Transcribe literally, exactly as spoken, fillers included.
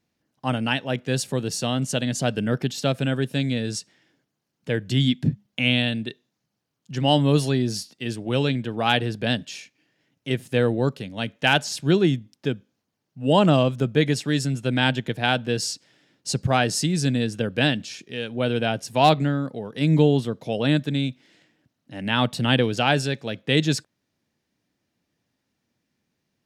on a night like this for the Suns, setting aside the Nurkic stuff and everything, is they're deep, and Jamahl Mosley is is willing to ride his bench if they're working. Like, that's really the one of the biggest reasons the Magic have had this surprise season is their bench, whether that's Wagner or Ingles or Cole Anthony, and now tonight it was Isaac. Like, they just